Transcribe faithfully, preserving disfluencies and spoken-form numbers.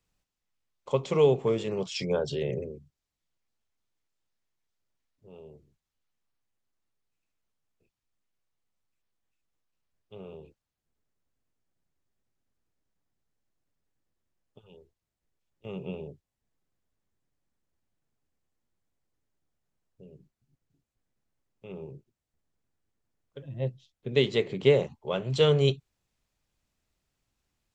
겉으로 보여지는 것도 중요하지. 음, 음, 음, 음, 음, 음, 음. 그래. 근데 이제 그게 완전히